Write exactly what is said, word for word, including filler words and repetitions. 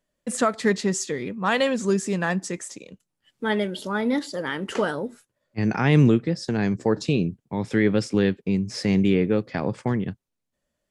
Let's talk church history. My name is Lucy and I'm sixteen. My name is Linus and I'm twelve. And I am Lucas and I'm fourteen. All three of us live in San Diego, California.